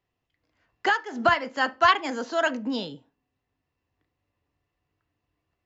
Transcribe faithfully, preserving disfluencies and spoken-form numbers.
как избавиться от парня за сорок дней